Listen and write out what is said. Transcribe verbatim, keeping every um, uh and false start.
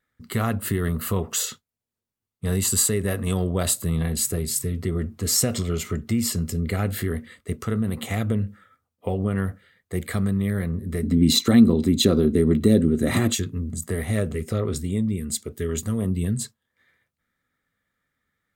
God-fearing folks. You know, they used to say that in the Old West in the United States. They, they were, the settlers were decent and God-fearing. They put them in a cabin all winter. They'd come in there and they'd be strangled each other. They were dead with a hatchet in their head. They thought it was the Indians, but there was no Indians.